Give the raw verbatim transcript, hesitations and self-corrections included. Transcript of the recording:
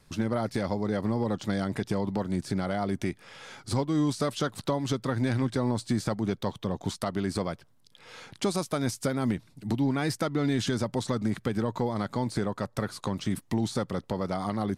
už nevrátia, hovoria v novoročnej ankete odborníci na reality. Zhodujú sa však v tom, že trh nehnuteľností sa bude tohto roku stabilizovať. Čo sa stane s cenami? Budú najstabilnejšie za posledných päť rokov a na konci roka trh skončí v pluse, predpovedá analytik